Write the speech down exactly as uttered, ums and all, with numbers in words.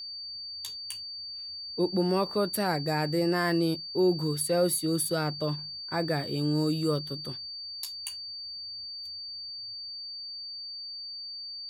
Okpomọkụ taa ga-adị naanị ogo Celsius atọ, a ga-enwe oyi ụtụtụ.